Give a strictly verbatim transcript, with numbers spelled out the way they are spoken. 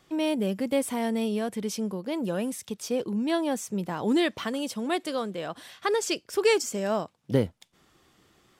팀의 내 그대 사연에 이어 들으신 곡은 여행 스케치의 운명이었습니다. 오늘 반응이 정말 뜨거운데요. 하나씩 소개해주세요. 네.